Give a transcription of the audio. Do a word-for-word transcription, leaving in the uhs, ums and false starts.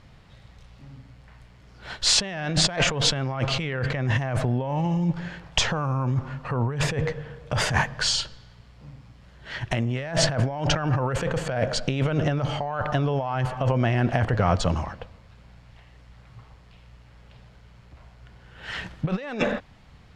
Sin, sexual sin like here, can have long-term horrific effects. And yes, have long-term horrific effects even in the heart and the life of a man after God's own heart. But then,